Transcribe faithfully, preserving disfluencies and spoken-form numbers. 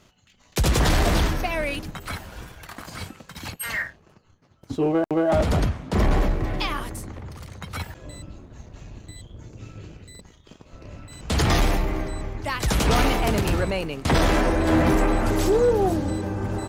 Buried. Sube, sube ata. Out. That's one enemy remaining. Woo.